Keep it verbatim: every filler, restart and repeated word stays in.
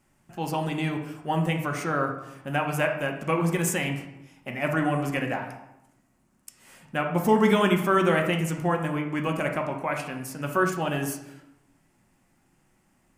Disciples only knew one thing for sure, and that was that, that the boat was going to sink and everyone was going to die. Now, before we go any further, I think it's important that we, we look at a couple of questions. And the first one is,